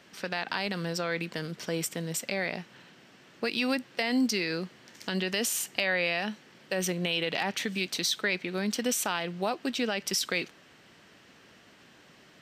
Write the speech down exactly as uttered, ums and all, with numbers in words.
for that item has already been placed in this area. What you would then do under this area designated attribute to scrape, you're going to decide what would you like to scrape.